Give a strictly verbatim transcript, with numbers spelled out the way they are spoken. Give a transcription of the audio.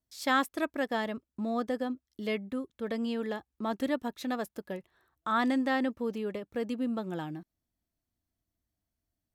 ശാസ്ത്രപ്രകാരം മോദകം ലഡ്ഡു തുടങ്ങിയുള്ള മധുരഭക്ഷണവസ്തുക്കൾ ആനന്ദാനുഭൂതിയുടെ പ്രതിബിംബങ്ങളാണ്